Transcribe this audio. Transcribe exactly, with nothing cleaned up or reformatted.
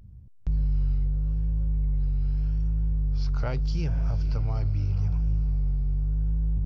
С каким автомобилем?